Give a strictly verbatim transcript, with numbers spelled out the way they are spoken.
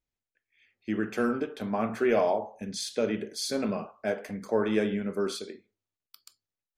He returned to Montreal and studied cinema at Concordia University.